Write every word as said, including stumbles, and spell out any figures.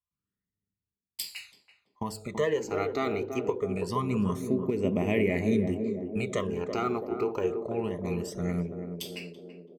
Hospitali ya saratani ipo pembezoni mwa fukwe za bahari ya Hindi, mita mia tano kutoka Ikulu ya Dar es Salaam.